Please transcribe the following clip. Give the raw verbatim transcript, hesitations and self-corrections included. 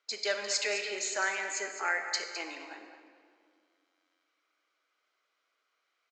to demonstrate his science and art to anyone.